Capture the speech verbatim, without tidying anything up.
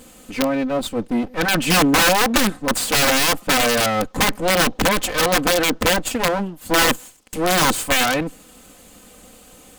joining us with the Energy Robe. Let's start off by a quick little pitch, elevator pitch. You know, fly three is fine.